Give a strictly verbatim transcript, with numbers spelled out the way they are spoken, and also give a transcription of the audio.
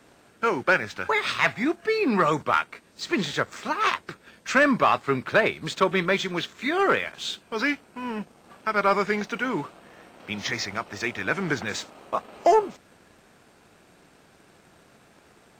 Oh, Bannister. Where have you been, Roebuck? It's been such a flap. Trembath from Claims told me Mason was furious. Was he? Hmm. I've had other things to do. Been chasing up this eight eleven business. Uh, oh!